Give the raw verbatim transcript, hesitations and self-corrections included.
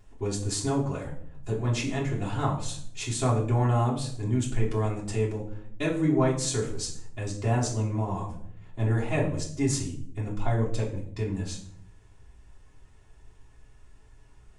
was the snow glare, that when she entered the house, she saw the doorknobs, the newspaper on the table, every white surface as dazzling mauve, and her head was dizzy in the pyrotechnic dimness.